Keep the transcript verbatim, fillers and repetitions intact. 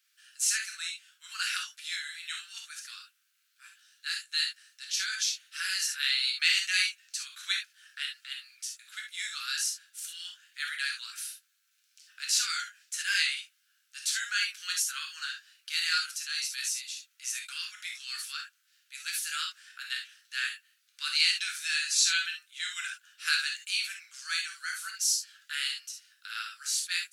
And secondly, we want to help you in your walk with God. The, the, the church has a mandate to equip and, and equip you guys for everyday life. And so, today, the two main points that I want to get out of today's message is that God would be glorified, be lifted up, and that, that by the end of the sermon, you would have an even greater reverence and uh, respect